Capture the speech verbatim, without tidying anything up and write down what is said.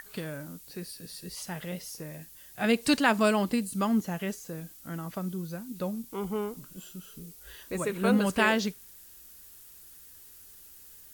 que c'est, c'est, ça reste... Euh, avec toute la volonté du monde, ça reste euh, un enfant de douze ans. Donc, mm-hmm. c'est, c'est, Mais ouais, c'est le montage... Que...